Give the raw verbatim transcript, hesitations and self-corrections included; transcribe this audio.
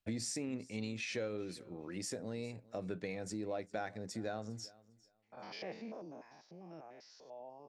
Have you seen any shows recently of the bands that you liked back in the two thousands? Uh, one I saw